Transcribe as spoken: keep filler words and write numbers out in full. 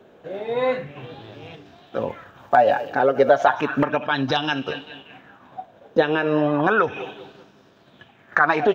Tuh, Pak ya, kalau kita sakit berkepanjangan tuh, jangan ngeluh. Karena itu